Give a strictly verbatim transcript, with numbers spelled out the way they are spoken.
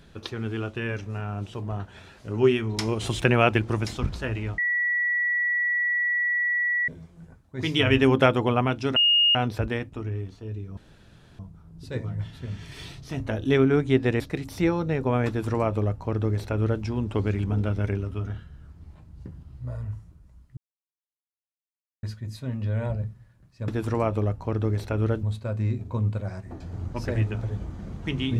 L'azione della Terna, insomma, voi sostenevate il professor Serio? Questo... Quindi avete votato con la maggioranza Ettore Serio? Sì, sì. Senta, le volevo chiedere iscrizione, come avete trovato l'accordo che è stato raggiunto per il mandato al relatore? L'iscrizione in generale siamo... Avete trovato l'accordo che è stato raggiunto? Siamo stati contrari. Ho capito. Quindi